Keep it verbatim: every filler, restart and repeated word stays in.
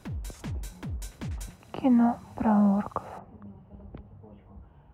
кино про орков.